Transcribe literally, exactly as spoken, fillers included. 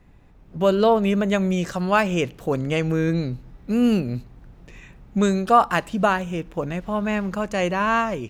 บนโลกนี้มันยังมีคำว่าเหตุผลไงมึงอืมมึงก็อธิบายเหตุผลให้พ่อแม่มึงเข้าใจได้